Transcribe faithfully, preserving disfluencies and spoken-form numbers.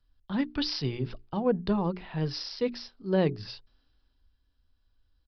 I perceive our dog has six legs.